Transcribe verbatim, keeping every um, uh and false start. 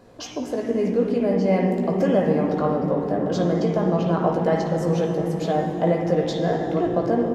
Punkt selekcyjnej zbiórki będzie o tyle wyjątkowym punktem, że będzie tam można oddać zużyty sprzęt elektryczny, który potem